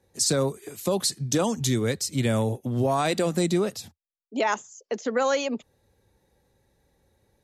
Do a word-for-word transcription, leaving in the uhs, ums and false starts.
So folks don't do it. You know, why don't they do it? Yes, it's a really important